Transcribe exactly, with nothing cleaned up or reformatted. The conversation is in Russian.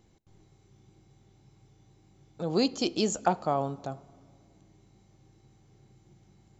выйти из аккаунта